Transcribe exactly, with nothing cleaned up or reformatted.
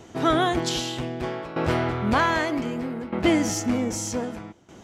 Punch, minding the business of